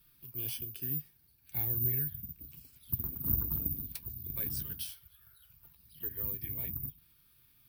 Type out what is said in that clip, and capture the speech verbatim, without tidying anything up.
ignition key, power meter, light switch for your L E D light,